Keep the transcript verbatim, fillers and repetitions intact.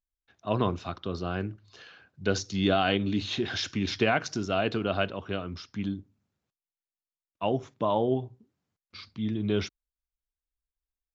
auch noch 'n Faktor sein, dass die ja eigentlich spielstärkste Seite oder halt auch ja im Spielaufbau, Spiel in der